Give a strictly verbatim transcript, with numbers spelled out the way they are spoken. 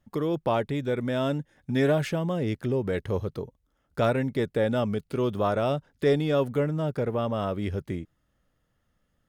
છોકરો પાર્ટી દરમિયાન નિરાશામાં એકલો બેઠો હતો કારણ કે તેના મિત્રો દ્વારા તેની અવગણના કરવામાં આવી હતી.